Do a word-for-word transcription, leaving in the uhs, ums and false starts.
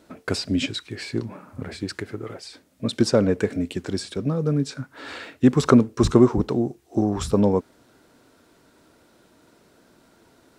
космических сил Российской Федерации. Ну, специальной техніки тридцять одна одиниця і пускових установок